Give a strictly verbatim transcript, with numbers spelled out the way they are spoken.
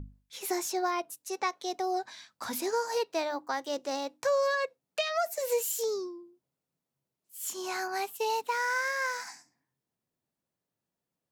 日差しは父だけど、風が吹いてるおかげで、とっても涼しい。幸せだ。